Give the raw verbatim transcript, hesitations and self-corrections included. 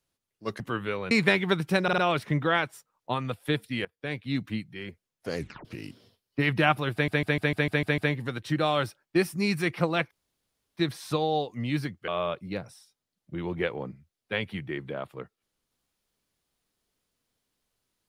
Looking for villain. Hey, thank you for the ten dollars. Congrats on the fiftieth. Thank you, Pete D. Thank you, Pete. Dave Dappler, thank, thank, thank, thank, thank, thank, thank, thank you for the two dollars. This needs a collective soul music. Uh, yes, we will get one. Thank you, Dave Dappler.